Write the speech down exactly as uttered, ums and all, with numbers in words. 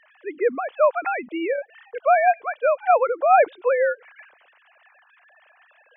to give myself an idea if I ask myself how would a Vibes player